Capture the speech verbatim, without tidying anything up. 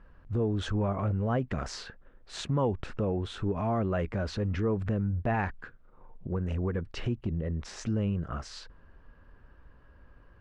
Those who are unlike us smote those who are like us and drove them back when they would have taken and slain us.